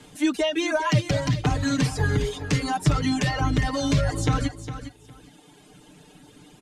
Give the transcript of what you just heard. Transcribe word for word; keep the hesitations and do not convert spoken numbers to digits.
If you can't be right, I do the same thing. I told you that I never would. I told you.